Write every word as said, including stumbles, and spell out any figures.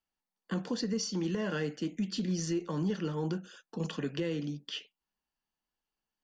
Un procédé similaire a été utilisé en Irlande contre le gaélique.